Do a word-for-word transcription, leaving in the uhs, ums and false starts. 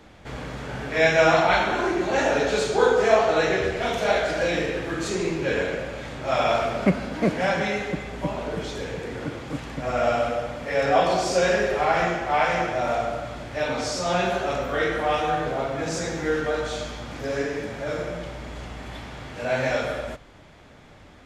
And uh, I'm really glad it just worked out that I get to come back today for Team Day. Uh, happy Father's Day. Uh, and I'll just say, I, I uh, am a son of a great father who I'm missing very much today in heaven. And I have